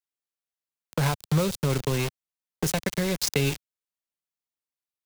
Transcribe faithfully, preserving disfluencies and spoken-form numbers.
Perhaps most notably, the Secretary of State